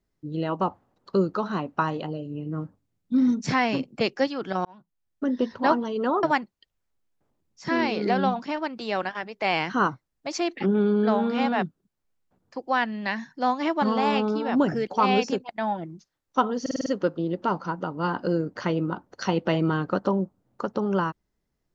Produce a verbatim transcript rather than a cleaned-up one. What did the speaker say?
นี้แล้วแบบเออก็หายไปอะไรอย่างเงี้ยเนาะอืมใช่มันเด็กก็หยุดร้องมันเป็นเพแล้วราะอะไรเนาะวันอืใช่แล้วร้องแค่มวันเดียวนะคะพี่แต่ค่ะไม่ใช่แบอืบร้องแค่แบบมทุกวันนะร้องแค่เออวันแรกที่แบบเหมือนคืนแรกที่ความรู้สึก มานอนความรู้สึกแบบนี้หรือเปล่าคะแบบว่าเออใครมาใครไปมาก็ต้องก็ต้องลา